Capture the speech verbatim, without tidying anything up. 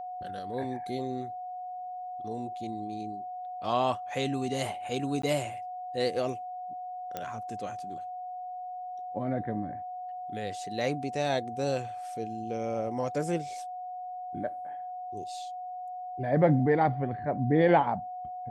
انا ممكن ممكن مين؟ اه حلو ده، حلو ده. إيه يلا، انا حطيت واحد في دماغي. وانا كمان. ماشي، اللعيب بتاعك ده في المعتزل؟ لا. ماشي. لعيبك بيلعب في الخ... بيلعب